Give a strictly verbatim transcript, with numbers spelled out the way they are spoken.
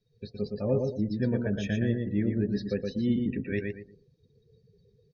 выступал свидетелем окончания периода деспотии и репрессий.